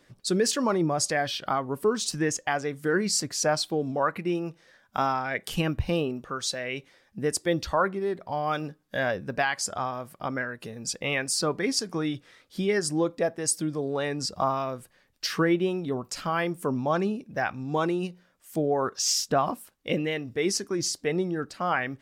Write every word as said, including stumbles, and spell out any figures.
So Mister Money Mustache uh, refers to this as a very successful marketing uh, campaign, per se, that's been targeted on uh, the backs of Americans. And so basically, he has looked at this through the lens of trading your time for money, that money for stuff, and then basically spending your time